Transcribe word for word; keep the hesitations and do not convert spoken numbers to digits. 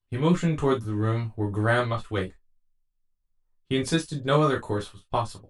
He motioned toward the room where Graham must wait. He insisted no other course was possible.